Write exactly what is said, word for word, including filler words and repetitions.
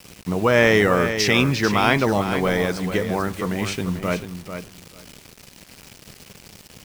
the way or change your mind along the way as you get more information. But